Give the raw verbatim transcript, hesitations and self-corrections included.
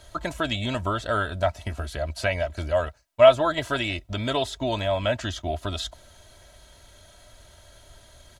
working for the university, or not the university, I'm saying that because of the article. When I was working for the, the middle school and the elementary school, for the school,